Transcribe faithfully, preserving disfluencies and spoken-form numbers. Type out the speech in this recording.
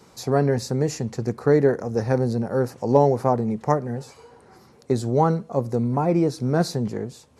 surrender and submission to the Creator of the heavens and the earth alone without any partners, is one of the mightiest messengers